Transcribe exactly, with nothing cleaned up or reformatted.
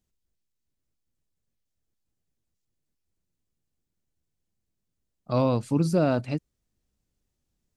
اه، فورزا تحس.